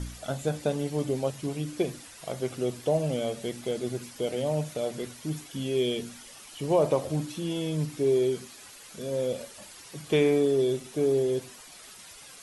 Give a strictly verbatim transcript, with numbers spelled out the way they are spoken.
un certain niveau de maturité, avec le temps et avec euh, des expériences, avec tout ce qui est, tu vois, ta routine, tes, euh, tes, tes,